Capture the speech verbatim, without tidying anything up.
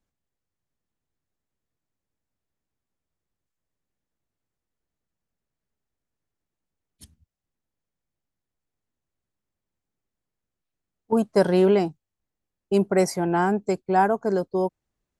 Uy, terrible, impresionante, claro que lo tuvo.